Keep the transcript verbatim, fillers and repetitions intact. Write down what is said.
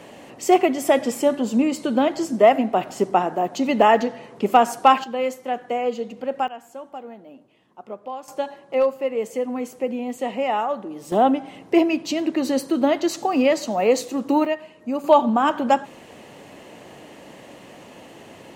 Cerca de setecentos mil estudantes devem participar da atividade, que faz parte da estratégia de preparação para o Enem. A proposta é oferecer uma experiência real do exame, permitindo que os estudantes conheçam a estrutura e o formato da